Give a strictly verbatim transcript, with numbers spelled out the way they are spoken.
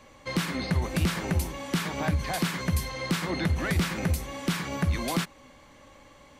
You're so evil, so fantastic, so degrading. You want...